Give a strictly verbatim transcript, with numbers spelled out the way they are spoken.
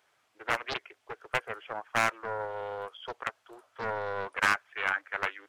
dobbiamo dire che questo festival riusciamo a farlo soprattutto grazie anche all'aiuto